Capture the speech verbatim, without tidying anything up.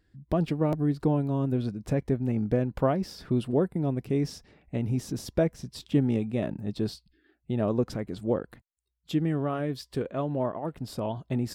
bunch of robberies going on. There's a detective named Ben Price who's working on the case, and he suspects it's Jimmy again. It just, you know, it looks like his work. Jimmy arrives to Elmore, Arkansas, and he